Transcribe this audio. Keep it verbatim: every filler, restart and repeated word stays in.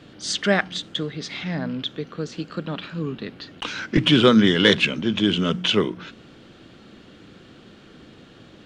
strapped to his hand because he could not hold it. It is only a legend. It is not true.